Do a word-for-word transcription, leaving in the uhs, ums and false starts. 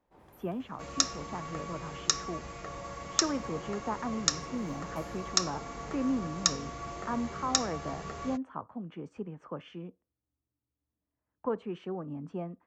减少需求战略落到实处。世卫组织在二零零七年还推出了对命名为 Empower 的烟草控制系列措施。过去十五年间，